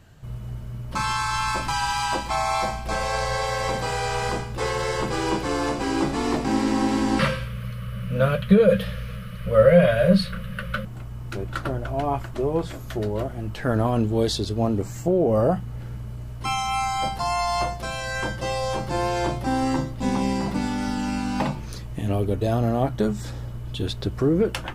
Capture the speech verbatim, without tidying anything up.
Not good. Whereas if I turn off those four and turn on voices one to four, and I'll go down an octave just to prove it.